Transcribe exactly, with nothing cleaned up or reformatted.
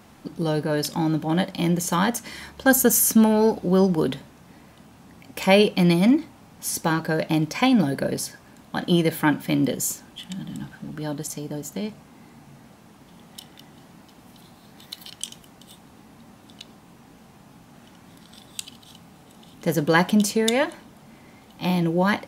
logos on the bonnet and the sides, plus a small Wilwood K and N, Sparco and Tane logos on either front fenders. I don't know if we'll be able to see those there. There's a black interior and white